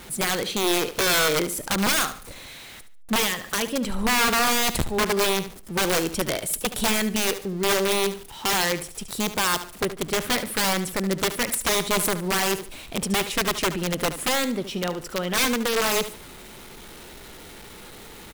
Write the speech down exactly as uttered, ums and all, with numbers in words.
now that she is a mom. Man, I can totally, totally relate to this. It can be really hard to keep up with the different friends from the different stages of life and to make sure that you're being a good friend, that you know what's going on in their life.